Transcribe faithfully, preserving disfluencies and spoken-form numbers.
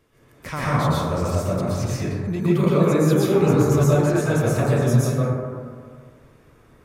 Kart, was das dann passiert. Nee, gut, Organisation, das ist was anderes. Das hat ja so